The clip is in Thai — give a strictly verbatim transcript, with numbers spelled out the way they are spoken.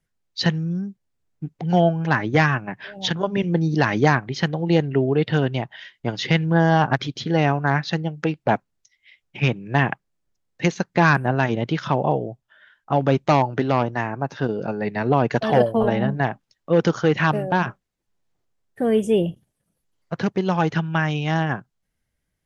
ฉันงงหลายอย่างอ่ะฉันว่ามันมันมีหลายอย่างที่ฉันต้องเรียนรู้ด้วยเธอเนี่ยอย่างเช่นเมื่ออาทิตย์ที่แล้วนะฉันยังไปแบบเห็นน่ะเทศกาลอะไรนะที่เขาเอาเอาใบตองไปลอยน้ำมาเธออะไรนะลอยกระทงลอยกระทงอะไรนั่นน่ะเออเธอเคยทำป่ะเออเคยสิแล้วเธอไปลอยทำไมอ่ะ